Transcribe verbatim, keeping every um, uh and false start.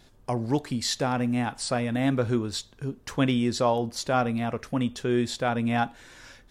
a rookie starting out, say an Amber who was twenty years old, starting out, or twenty-two, starting out,